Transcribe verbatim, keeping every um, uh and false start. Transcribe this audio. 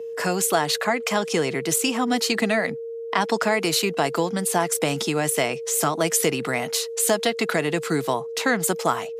co slash card calculator to see how much you can earn. Apple Card issued by Goldman Sachs Bank U S A, Salt Lake City branch. Subject to credit approval. Terms apply.